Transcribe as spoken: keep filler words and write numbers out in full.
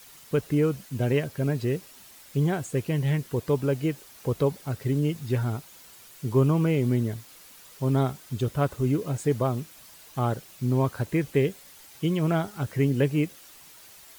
ᱯᱟᱹᱛᱭᱟᱹᱣ ᱫᱟᱲᱮᱭᱟᱜ ᱠᱟᱱᱟ ᱡᱮ ᱤᱧᱟᱹᱜ ᱥᱮᱠᱮᱱᱰ ᱦᱮᱱᱰ ᱯᱚᱛᱚᱵ ᱞᱟᱹᱜᱤᱫ ᱯᱚᱛᱚᱵ ᱟᱹᱠᱷᱨᱤᱧᱤᱡ ᱡᱟᱦᱟᱸ ᱜᱚᱱᱚᱝᱼᱮ ᱤᱢᱟᱹᱧᱟ ᱚᱱᱟ ᱡᱚᱛᱷᱟᱛ ᱦᱩᱭᱩᱜᱼᱟ ᱥᱮ ᱵᱟᱝ ᱟᱨ ᱱᱚᱶᱟ ᱠᱷᱟᱹᱛᱤᱨᱛᱮ ᱤᱧ ᱚᱱᱟ ᱟᱹᱠᱷᱨᱤᱧ ᱞᱟᱹᱜᱤᱫ